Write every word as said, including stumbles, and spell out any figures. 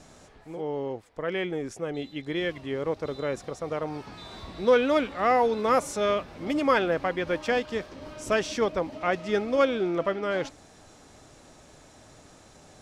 Ну, в параллельной с нами игре, где Ротор играет с Краснодаром ноль ноль, а у нас э, минимальная победа «Чайки» со счетом один ноль. Напоминаю, что